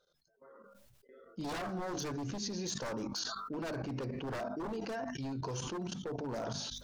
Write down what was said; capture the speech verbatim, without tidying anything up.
Hi ha molts edificis històrics, una arquitectura única i costums populars.